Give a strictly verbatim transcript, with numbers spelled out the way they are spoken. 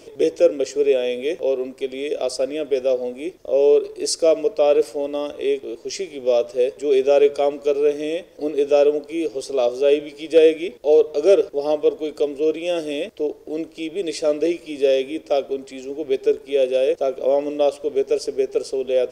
बेहतर मशवरे आएंगे और उनके लिए आसानियां पैदा होंगी और इसका मुतारिफ होना एक खुशी की बात है। जो इदारे काम कर रहे हैं उन इदारों की हौसला अफजाई भी की जाएगी और अगर वहां पर कोई कमजोरियां हैं तो उनकी भी निशानदेही की जाएगी ताकि उन चीजों को बेहतर किया जाए, ताकि अवाम उन्नास को बेहतर से बेहतर सहूलियत